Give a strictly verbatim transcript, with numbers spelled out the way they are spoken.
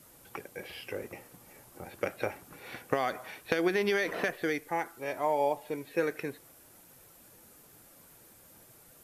Get this straight. That's better. Right, so within your accessory pack there are some silicone